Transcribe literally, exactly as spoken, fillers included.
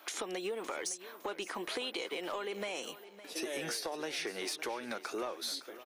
from the universe will be completed in early May. The installation is drawing a close.